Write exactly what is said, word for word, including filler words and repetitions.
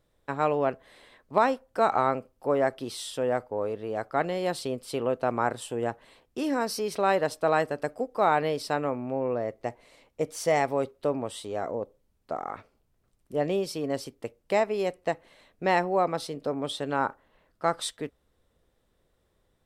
Mä haluan vaikka ankkoja, kissoja, koiria, kaneja, sintsiloita, marsuja. Ihan siis laidasta laita, että kukaan ei sano mulle, että et sä voit tommosia ottaa. Ja niin siinä sitten kävi, että mä huomasin tommosena kaksikymmentä